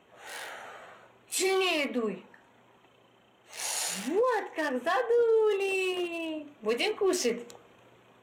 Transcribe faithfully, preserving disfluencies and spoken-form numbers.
Cine иду? Вот как задули. Будем кушать.